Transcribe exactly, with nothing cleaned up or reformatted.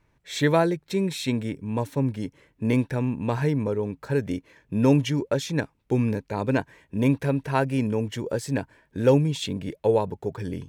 ꯁꯤꯕꯥꯂꯤꯛ ꯆꯤꯡꯁꯤꯡꯒꯤ ꯃꯐꯝꯒꯤ ꯅꯤꯡꯊꯝ ꯃꯍꯩ ꯃꯔꯣꯡ ꯈꯔꯗꯤ ꯅꯣꯡꯖꯨ ꯑꯁꯤꯅ ꯄꯨꯝꯅ ꯇꯥꯕꯅ ꯅꯤꯡꯊꯝꯊꯥꯒꯤ ꯅꯣꯡꯖꯨ ꯑꯁꯤꯅ ꯂꯧꯃꯤꯁꯤꯡꯒꯤ ꯑꯋꯥꯕ ꯀꯣꯛꯍꯜꯂꯤ꯫